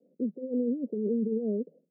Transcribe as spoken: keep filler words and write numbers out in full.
Is there any reason in the world